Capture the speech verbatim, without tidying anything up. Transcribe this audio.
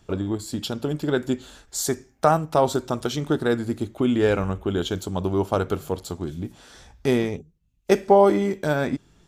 di questi centoventi crediti, settanta o settantacinque crediti che quelli erano e quelli, cioè insomma dovevo fare per forza quelli. E, e poi eh,